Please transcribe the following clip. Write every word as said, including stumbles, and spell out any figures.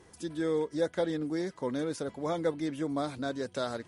studio ya karindwi Colonel Sara ku buhanga bw'ibyuma Nadia Tahari